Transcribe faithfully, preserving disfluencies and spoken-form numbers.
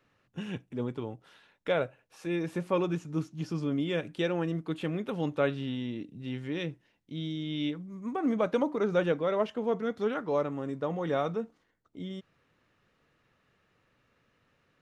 Ele é muito bom. Cara, você falou desse, do, de Suzumiya, que era um anime que eu tinha muita vontade de, de ver. E, mano, me bateu uma curiosidade agora. Eu acho que eu vou abrir um episódio agora, mano, e dar uma olhada.